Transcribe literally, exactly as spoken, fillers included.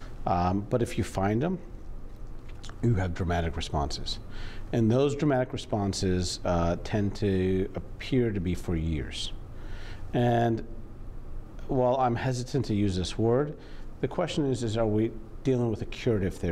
Um, but if you find them, you have dramatic responses. And those dramatic responses uh, tend to appear to be for years. And while I'm hesitant to use this word, the question is, is are we dealing with a curative therapy?